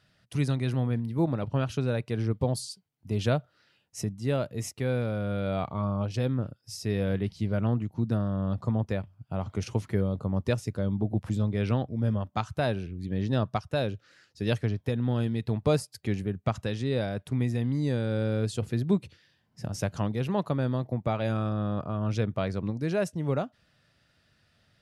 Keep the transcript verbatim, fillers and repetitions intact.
tous les engagements au même niveau, moi, la première chose à laquelle je pense déjà, c'est de dire est-ce que euh, un j'aime c'est euh, l'équivalent du coup d'un commentaire, alors que je trouve qu'un commentaire c'est quand même beaucoup plus engageant, ou même un partage. Vous imaginez un partage, c'est-à-dire que j'ai tellement aimé ton post que je vais le partager à tous mes amis euh, sur Facebook. C'est un sacré engagement quand même, hein, comparé à un, à un j'aime par exemple. Donc déjà à ce niveau-là,